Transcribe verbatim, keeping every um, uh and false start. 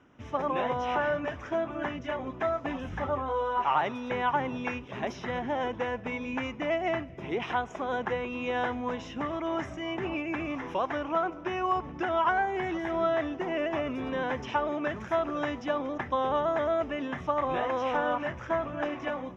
ناجحة متخرجة وطاب الفرح، علي علي هالشهادة باليدين، هي حصاد أيام وشهور وسنين، فضل ربي وبدعاء الوالدين، ناجحة ومتخرجة وطاب الفرح، ناجحة متخرجة